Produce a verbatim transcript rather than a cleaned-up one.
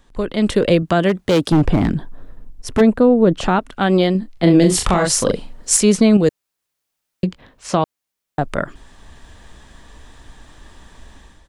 Put into a buttered baking pan. Sprinkle with chopped onion and minced parsley, seasoning with salt and pepper.